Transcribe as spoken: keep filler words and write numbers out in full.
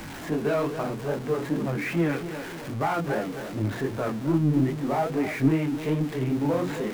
Welt, als er dort in Moschir Wade, und sie verbunden mit Wade Schmähen, kennt er in Losse.